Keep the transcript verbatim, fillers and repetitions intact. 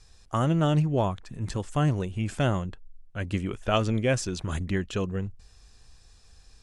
On and on he walked until finally he found, I give you a thousand guesses, my dear children.